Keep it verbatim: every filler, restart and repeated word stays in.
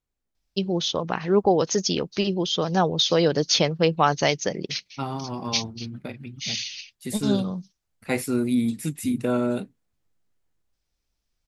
庇护所吧。如果我自己有庇护所，那我所有的钱会花在这里。哦哦，明白明白，就是嗯，开始以自己的